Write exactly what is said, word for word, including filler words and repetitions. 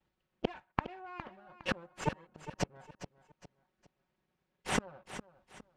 いや、あれは、まあ、共通。そう、そう、そう。